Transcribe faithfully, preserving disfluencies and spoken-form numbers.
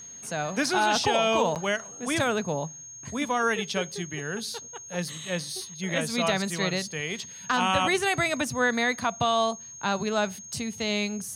So this is uh, a show cool, cool. where it's totally cool. We've already chugged two beers, as as you guys as we saw demonstrated. Us do on stage. Um, um, the reason I bring up is we're a married couple. Uh, we love two things: